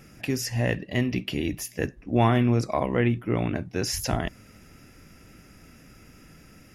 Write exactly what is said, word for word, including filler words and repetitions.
Bacchus' head indicates that wine was already grown at this time.